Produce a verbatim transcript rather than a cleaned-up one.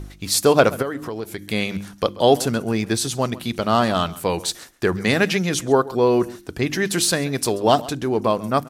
He still had a very prolific game, but ultimately, this is one to keep an eye on, folks. They're managing his workload. The Patriots are saying it's a lot to do about nothing.